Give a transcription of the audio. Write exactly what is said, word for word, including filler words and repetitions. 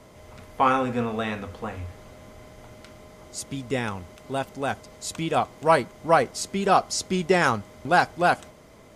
Finally gonna land the plane. Speed down. Left, left. Speed up. Right, right. Speed up. Speed down. Left, left.